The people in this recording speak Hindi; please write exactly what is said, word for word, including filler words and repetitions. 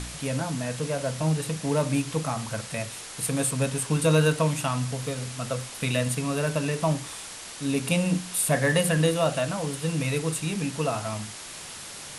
कि है ना, मैं तो क्या करता हूँ, जैसे पूरा वीक तो काम करते हैं, जैसे मैं सुबह तो स्कूल चला जाता हूँ, शाम को फिर मतलब फ्रीलांसिंग वगैरह कर लेता हूँ, लेकिन सैटरडे संडे जो आता है ना, उस दिन मेरे को चाहिए बिल्कुल आराम।